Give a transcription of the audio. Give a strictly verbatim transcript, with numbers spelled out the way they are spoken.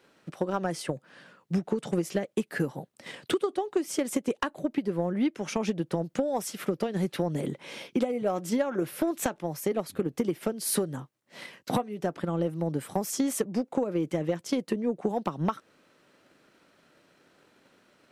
programmation. Boucaud trouvait cela écœurant. Tout autant que si elle s'était accroupie devant lui pour changer de tampon en sifflotant une ritournelle. Il allait leur dire le fond de sa pensée lorsque le téléphone sonna. Trois minutes après l'enlèvement de Francis, Boucaud avait été averti et tenu au courant par Marc.